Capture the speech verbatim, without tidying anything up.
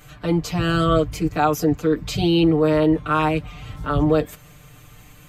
until two thousand thirteen when I um, went